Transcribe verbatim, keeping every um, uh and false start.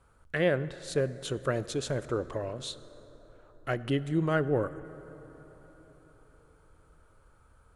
"And," said Sir Francis after a pause, "I give you my word."